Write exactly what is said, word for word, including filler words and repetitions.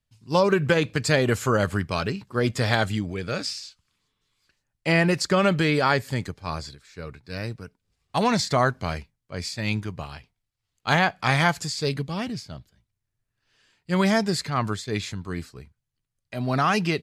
Loaded baked potato for everybody. Great to have you with us. And it's going to be, I think, a positive show today. But I want to start by by saying goodbye. I, ha- I have to say goodbye to something. You know, we had this conversation briefly. And when I get